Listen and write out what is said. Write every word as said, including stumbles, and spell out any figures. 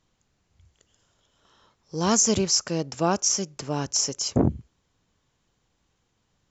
лазаревская двадцать двадцать